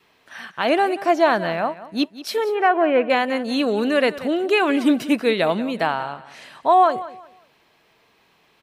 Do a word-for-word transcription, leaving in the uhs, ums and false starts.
아이러닉하지 않아요? 입춘이라고 얘기하는 이 오늘의 동계올림픽을 엽니다. 어,